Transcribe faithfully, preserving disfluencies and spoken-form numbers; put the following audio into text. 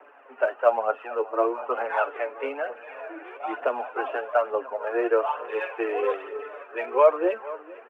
Estamos haciendo productos en Argentina y estamos presentando comederos este, de engorde